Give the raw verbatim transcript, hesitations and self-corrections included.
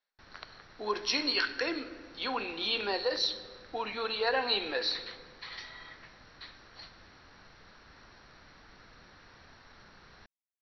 Urǧin yeqqim yiwen n yimalas ur yuri ara yemma-s.